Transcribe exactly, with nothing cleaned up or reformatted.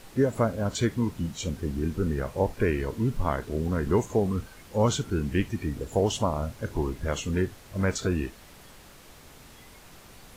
Derfor er teknologi, som kan hjælpe med at opdage og udpege droner i luftrummet, også blevet en vigtig del af forsvaret af både personel og materiel.